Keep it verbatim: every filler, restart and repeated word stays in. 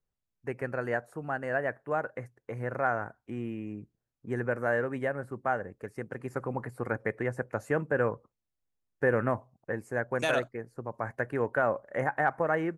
de que en realidad su manera de actuar es, es errada y, y el verdadero villano es su padre, que él siempre quiso como que su respeto y aceptación, pero, pero no, él se da cuenta de Claro, que su papá está equivocado. Es, es por ahí